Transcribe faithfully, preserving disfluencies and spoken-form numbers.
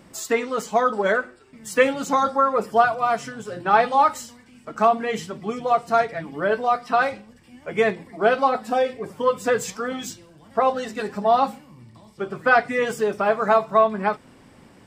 Stainless hardware. Stainless hardware with flat washers and nylocks. A combination of blue Loctite and red Loctite. Again, red Loctite with Phillips head screws probably is going to come off. But the fact is, if I ever have a problem and have